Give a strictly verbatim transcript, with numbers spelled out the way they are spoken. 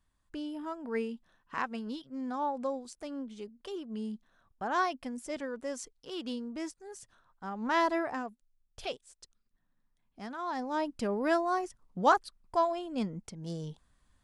be hungry, having eaten all those things you gave me, but I consider this eating business a matter of taste, and I like to realize what's going into me.